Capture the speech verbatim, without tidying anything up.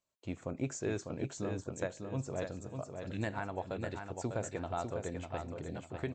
die von X ist, von Y ist, von Z und so weiter und so fort. Und in einer Woche werde ich per Zufallsgenerator dementsprechend Gewinner verkünden.